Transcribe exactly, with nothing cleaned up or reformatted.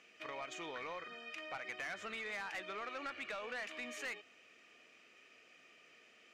probar su dolor. Para que te hagas una idea, el dolor de una picadura de este insecto